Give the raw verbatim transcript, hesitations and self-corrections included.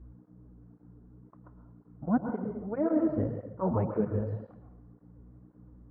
What? The, where is it? Oh my goodness.